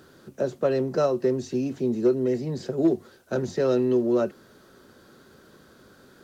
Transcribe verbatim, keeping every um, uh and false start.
Esperem que el temps sigui fins i tot més insegur, amb cel ennuvolat.